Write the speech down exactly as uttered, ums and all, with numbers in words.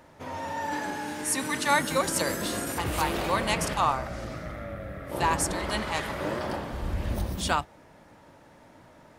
Supercharge your search and find your next car faster than ever. Shop.